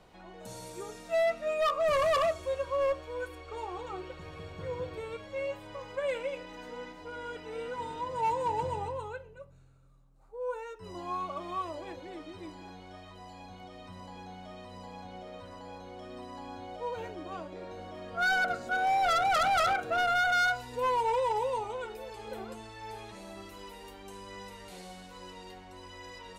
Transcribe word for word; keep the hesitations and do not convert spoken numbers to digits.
You give me hope when hope was gone. You give me strength to journey on. Who am I? Who am I? I'm sure that's all.